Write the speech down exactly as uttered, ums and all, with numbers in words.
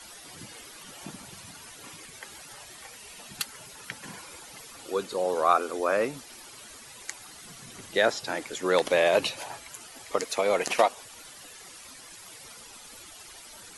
Wood's all rotted away. The gas tank is real bad. Put a Toyota truck